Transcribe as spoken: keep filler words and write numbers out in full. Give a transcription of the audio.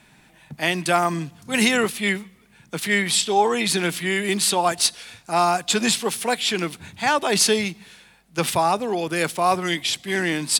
And um, we're going to hear a few a few stories and a few insights uh, to this reflection of how they see the Father or their fathering experience